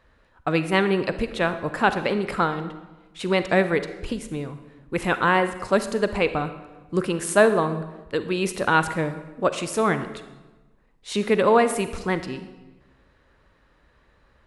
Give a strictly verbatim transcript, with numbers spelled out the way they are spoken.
of examining a picture or cut of any kind, she went over it piecemeal, with her eyes close to the paper, looking so long that we used to ask her what she saw in it. She could always see plenty.